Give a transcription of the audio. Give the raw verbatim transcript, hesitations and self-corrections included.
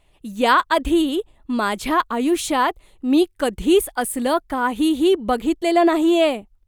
याआधी माझ्या आयुष्यात मी कधीच असलं काहीही बघितलेलं नाहीये.